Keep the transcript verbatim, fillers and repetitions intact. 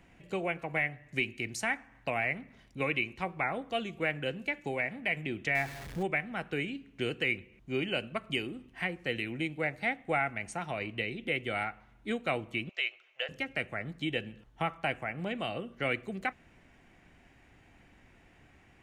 cơ quan công an, viện kiểm sát, tòa án gọi điện thông báo có liên quan đến các vụ án đang điều tra, mua bán ma túy, rửa tiền, gửi lệnh bắt giữ hay tài liệu liên quan khác qua mạng xã hội để đe dọa, yêu cầu chuyển tiền đến các tài khoản chỉ định hoặc tài khoản mới mở rồi cung cấp